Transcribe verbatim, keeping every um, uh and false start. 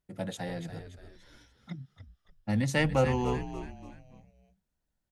daripada saya gitu. Nah ini saya baru